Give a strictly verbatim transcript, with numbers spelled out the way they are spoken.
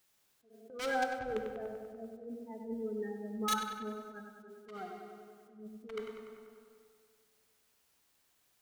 The store of fruit that was placed in heaven will never moth nor rust destroy.